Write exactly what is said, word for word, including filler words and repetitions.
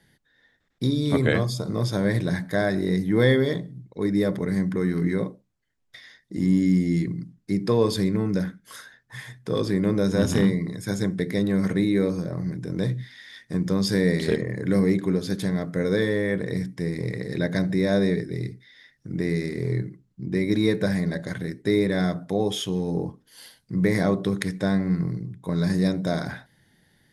Y no, Ok. sa- no sabes las calles, llueve, hoy día por ejemplo llovió y, y todo se inunda, todo se inunda, se Ujú. hacen, se hacen pequeños ríos, digamos, ¿me entendés? Sí. Entonces los vehículos se echan a perder, este, la cantidad de, de, de- de grietas en la carretera, pozos, ves autos que están con las llantas